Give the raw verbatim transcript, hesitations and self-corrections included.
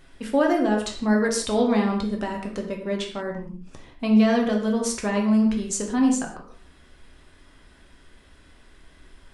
Before they left, Margaret stole round to the back of the vicarage garden and gathered a little straggling piece of honeysuckle.